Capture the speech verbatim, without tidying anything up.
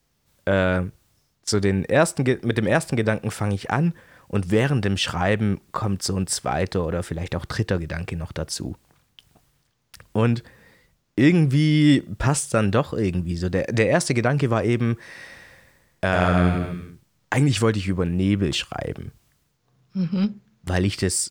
Äh, so den ersten, mit dem ersten Gedanken fange ich an und während dem Schreiben kommt so ein zweiter oder vielleicht auch dritter Gedanke noch dazu. Und irgendwie passt dann doch irgendwie so. Der, der erste Gedanke war eben, ähm, eigentlich wollte ich über Nebel schreiben, mhm. weil ich das